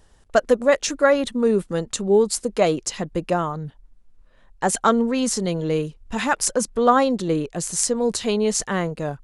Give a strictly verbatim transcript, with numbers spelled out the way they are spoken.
But the retrograde movement towards the gate had begun. As unreasoningly, perhaps as blindly as the simultaneous anger,